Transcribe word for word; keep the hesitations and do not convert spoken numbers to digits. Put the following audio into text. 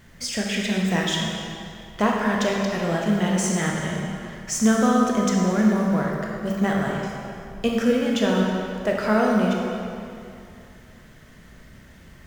Structure Tone Fashion. That project at eleven Madison Avenue snowballed into more and more work with MetLife, including a job that Carl Nugent